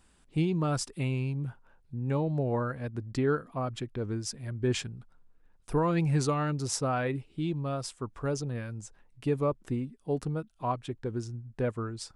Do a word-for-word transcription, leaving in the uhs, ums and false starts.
He must aim no more at the dear object of his ambition. Throwing his arms aside, he must, for present ends, give up the ultimate object of his endeavors.